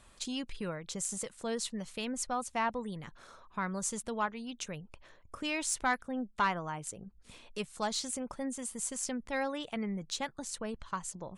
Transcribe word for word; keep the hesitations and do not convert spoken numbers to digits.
to you pure, just as it flows from the famous wells of Abilene, harmless as the water you drink, clear, sparkling, vitalizing. It flushes and cleanses the system thoroughly and in the gentlest way possible.